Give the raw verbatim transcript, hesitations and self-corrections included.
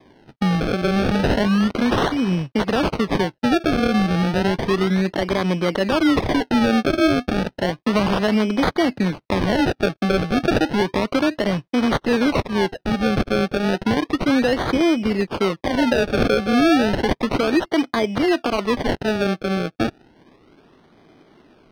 Здравствуйте. Вы позвонили на горячую линию программы благодарности и ваш звонок бесплатный. Пожалуйста, дождитесь ответа оператора. Ваш приветствует агентство интернет-маркетинга SEObility. Ожидайте соединения со специалистом отдела по работе с клиентами.